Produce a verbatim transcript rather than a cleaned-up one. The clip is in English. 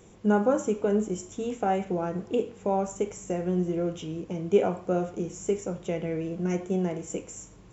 Number sequence is T five one eight four six seven zero G and date of birth is six of January nineteen ninety six